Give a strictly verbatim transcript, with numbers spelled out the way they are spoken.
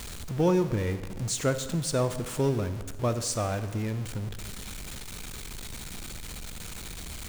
The boy obeyed and stretched himself at full length by the side of the infant.